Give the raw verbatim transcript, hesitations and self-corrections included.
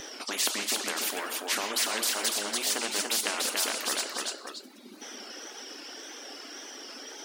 MySpace, therefore, Traumasize has only synonym status at present.